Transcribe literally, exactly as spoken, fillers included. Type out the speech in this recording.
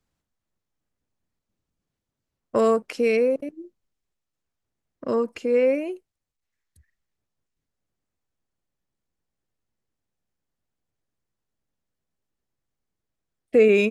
Ok, ok. Sí.